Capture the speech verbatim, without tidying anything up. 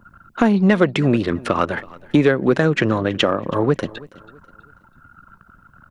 I never do meet him, Father, either without your knowledge or, or with it.